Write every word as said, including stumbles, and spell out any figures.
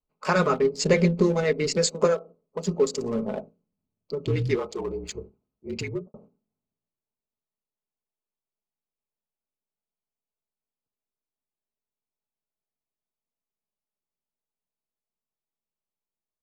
খারাপ ভাবে, সেটা কিন্তু মানে বিশ্লেষণ করা প্রচুর কষ্টকর হয়ে দাঁড়ায়। তো তুমি কি ভাবছো বলে বিষয়, তুমি ঠিক বলছো?